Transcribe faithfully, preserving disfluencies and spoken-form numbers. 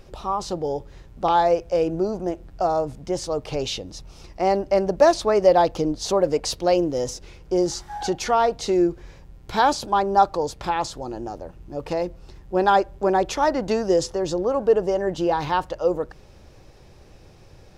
possible by a movement of dislocations. And, and the best way that I can sort of explain this is to try to pass my knuckles past one another, okay? When I, when I try to do this, there's a little bit of energy I have to overcome.